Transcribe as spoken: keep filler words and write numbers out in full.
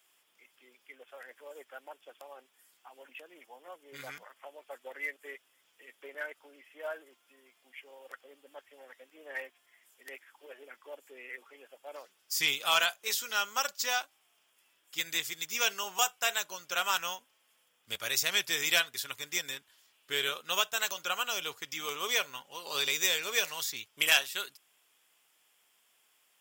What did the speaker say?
este, que los organizadores de esta marcha llaman abolicionismo, ¿no? Que uh-huh. la famosa corriente eh, penal judicial, este, cuyo referente máximo en Argentina es el ex juez de la Corte, Eugenio Zaffaroni. Sí, ahora, es una marcha que en definitiva no va tan a contramano, me parece a mí, ustedes dirán que son los que entienden, pero no va tan a contramano del objetivo del gobierno, o, o de la idea del gobierno, ¿o sí? Mirá, yo